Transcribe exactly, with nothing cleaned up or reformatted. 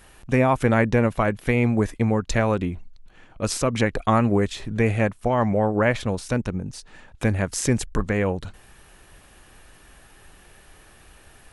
They often identified fame with immortality, a subject on which they had far more rational sentiments than have since prevailed.